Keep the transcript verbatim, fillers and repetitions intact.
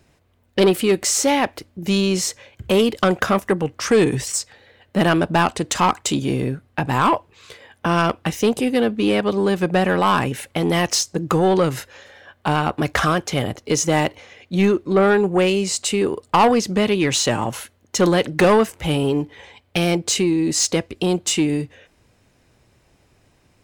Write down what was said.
And if you accept these eight uncomfortable truths that I'm about to talk to you about, uh, I think you're going to be able to live a better life. And that's the goal of uh, my content, is that you learn ways to always better yourself, to let go of pain, and to step into